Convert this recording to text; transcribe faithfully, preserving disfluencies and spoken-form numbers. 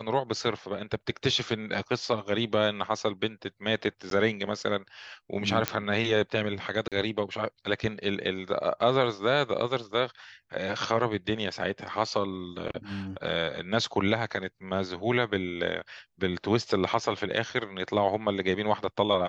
نروح بصرف بقى، انت بتكتشف ان قصة غريبة، ان حصل بنت ماتت زرينج مثلا، ومش مم. عارف ان هي بتعمل حاجات غريبة ومش عارف، لكن ال ال the others ده the others ده آه، خرب الدنيا ساعتها. حصل آه، مم. آه، الناس كلها كانت مذهولة بال بالتويست اللي حصل في الاخر، ان يطلعوا هم اللي جايبين واحدة تطلع